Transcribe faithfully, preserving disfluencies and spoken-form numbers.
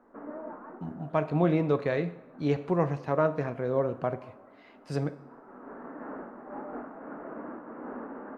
un parque muy lindo que hay y es puros restaurantes alrededor del parque. Entonces me,